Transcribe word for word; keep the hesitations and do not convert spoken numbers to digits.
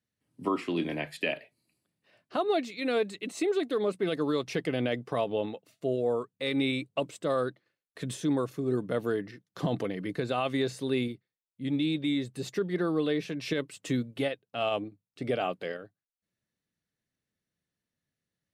virtually the next day. How much, you know, it, it seems like there must be like a real chicken and egg problem for any upstart consumer food or beverage company, because obviously you need these distributor relationships to get um, to get out there.